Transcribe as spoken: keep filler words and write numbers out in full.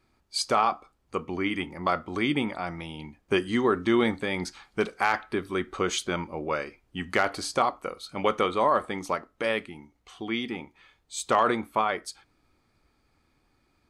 Stop the bleeding. And by bleeding, I mean that you are doing things that actively push them away. You've got to stop those. And what those are are things like begging, pleading, starting fights.